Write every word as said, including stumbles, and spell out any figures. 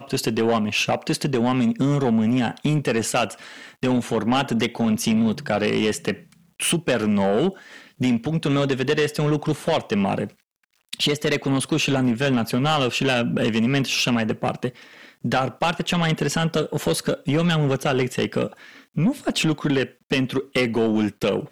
șapte sute de oameni, șapte sute de oameni în România interesați de un format de conținut care este super nou, din punctul meu de vedere este un lucru foarte mare și este recunoscut și la nivel național și la evenimente și așa mai departe. Dar partea cea mai interesantă a fost că eu mi-am învățat lecția că nu faci lucrurile pentru ego-ul tău.